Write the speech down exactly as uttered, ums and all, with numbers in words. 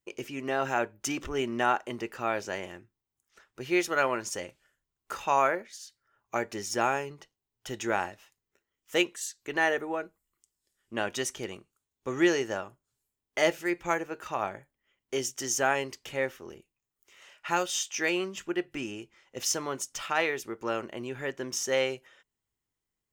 if you know how deeply not into cars I am. But here's what I want to say. Cars are designed to drive. Thanks. Good night, everyone. No, just kidding. But really, though, every part of a car is designed carefully. How strange would it be if someone's tires were blown and you heard them say,